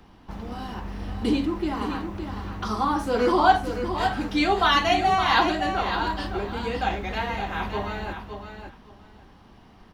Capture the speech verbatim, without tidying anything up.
ว่าดีทุกอย่างอ๋อส่วนลดคิ้วมาได้แน่เพื่อนจะบอกว่าลดเยอะๆหน่อยก็ได้ค่ะเพราะว่า